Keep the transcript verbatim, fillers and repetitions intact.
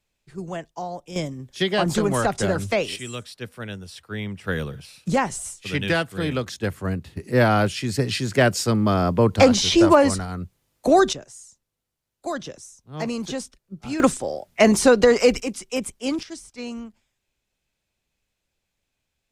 who went all in she got on doing stuff done. to their face. She looks different in the Scream trailers. Yes. She definitely Scream. looks different. Yeah, she's she's got some uh, Botox and she stuff was going on. Gorgeous. Gorgeous. Oh. I mean, just beautiful. And so there, it, it's it's interesting.